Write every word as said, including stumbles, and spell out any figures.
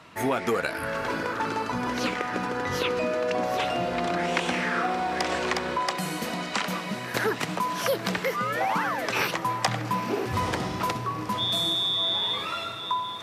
Voadora.